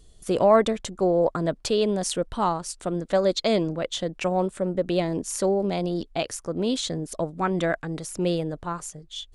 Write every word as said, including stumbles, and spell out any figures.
the order to go and obtain this repast from the village inn which had drawn from Bibiaine so many exclamations of wonder and dismay in the passage.